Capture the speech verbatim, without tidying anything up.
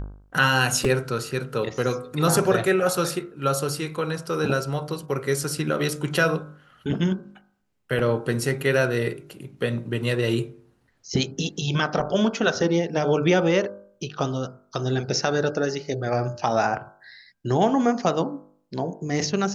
Ah, cierto, cierto, Es, pero no sé por qué lo asocié, lo asocié con esto de las motos, porque eso sí lo había escuchado, Ujú. pero pensé que era de, que ven- venía de ahí. Sí, y, y me atrapó mucho la serie, la volví a ver y cuando, cuando la empecé a ver otra vez dije, me va a enfadar. No, no me enfadó, no, me es una